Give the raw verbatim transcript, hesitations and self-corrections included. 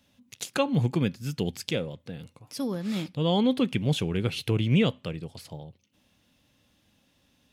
期間も含めてずっとお付き合いはあったやんか。そうやね。ただあの時もし俺が独り身やったりとかさ、